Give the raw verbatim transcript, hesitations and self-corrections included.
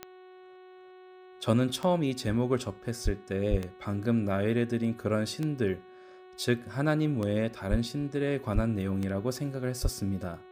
저는 처음 이 제목을 접했을 때 방금 나열해드린 그런 신들, 즉 하나님 외에 다른 신들에 관한 내용이라고 생각을 했었습니다.